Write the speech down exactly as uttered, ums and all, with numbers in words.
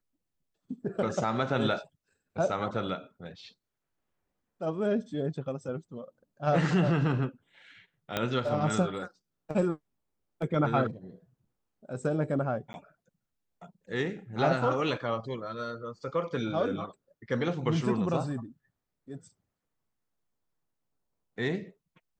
بس عامة لا. ماشي. بس ه- عامة لا، ماشي. طب ماشي ماشي خلاص عرفت بقى. ه- انا لازم اخمنها هسألك دلوقتي. انا لازم حاجة. أخمنها. اسألك انا حاجة. ايه، لا عارفه. هقول لك على طول. انا أنا افتكرت ال... هقول ال... لك. كان بيلعب في جنسيته برشلونة صح؟ برازيلي. جنس- ايه؟